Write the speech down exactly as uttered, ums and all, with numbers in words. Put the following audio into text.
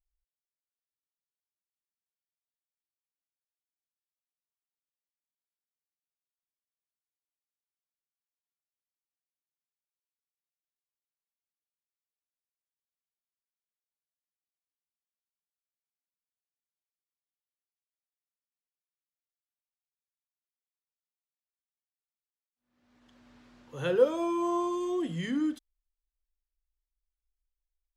Well, hello, YouTube.